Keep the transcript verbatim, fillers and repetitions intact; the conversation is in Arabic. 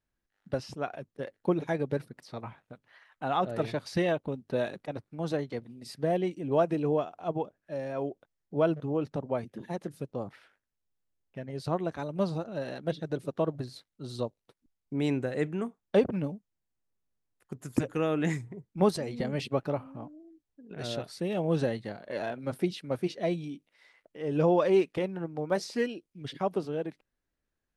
بس لا انت كل حاجه بيرفكت صراحه. انا اكتر ايوه. شخصيه كنت كانت مزعجه بالنسبه لي الواد اللي هو ابو آه، والد والتر وايت، هات الفطار. كان يظهر لك على مظهر آه، مشهد الفطار بز- بالظبط. مين ده ابنه؟ ابنه. كنت بتكرهه ليه؟ مزعجه مش بكرهها. لا. الشخصيه مزعجه، آه، مفيش مفيش اي اللي هو ايه، كأن الممثل مش حافظ غير